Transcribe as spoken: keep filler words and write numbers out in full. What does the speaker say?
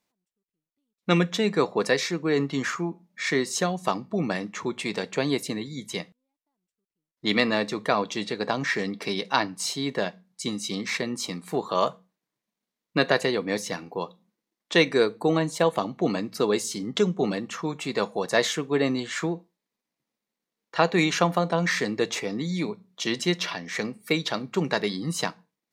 那么这个火灾事故认定书是消防部门出具的专业性的意见，里面呢就告知这个当事人可以按期的进行申请复核。那大家有没有想过，这个公安消防部门作为行政部门出具的火灾事故认定书，它对于双方当事人的权利义务直接产生非常重大的影响，